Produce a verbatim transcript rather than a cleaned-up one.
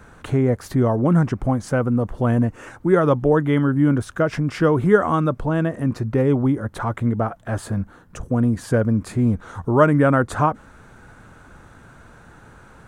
K X T R one hundred point seven The Planet. We are the board game review and discussion show here on The Planet, and today we are talking about Essen twenty seventeen. We're running down our top